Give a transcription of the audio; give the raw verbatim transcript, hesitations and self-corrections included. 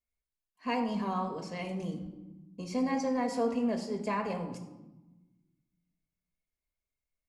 嗨，你好，我是 Annie。你现在正在收听的是加点五。